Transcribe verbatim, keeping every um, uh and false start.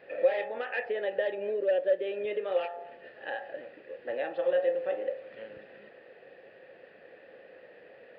waaye bu ma agsee nag daal di muuruwaata day ñu di ma wax ah da ngay am soxla te du faju de